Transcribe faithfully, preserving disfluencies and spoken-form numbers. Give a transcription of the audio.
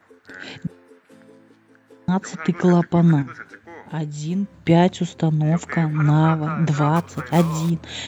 двенадцать клапана. один, пять установка Нава, двадцать один.